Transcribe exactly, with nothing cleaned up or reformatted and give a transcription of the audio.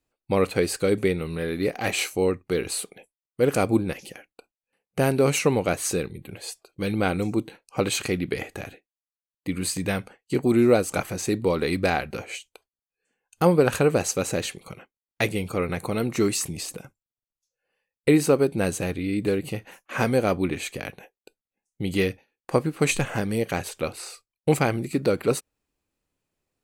ما رو تا ایستگاه بین‌المللی اشفورد برسونه، ولی قبول نکرد. دنده‌هاش رو مقصر میدونست، ولی معلوم بود حالش خیلی بهتره. دیروز دیدم یه قوری رو از قفسه بالایی برداشت. اما بالاخره وسوسه‌اش میکنم. اگه این کارو نکنم جویس نیستم. الیزابت نظریه‌ای داره که همه قبولش کردند. میگه پاپی پشت همه قتلاست. اون فهمیده که داگلاس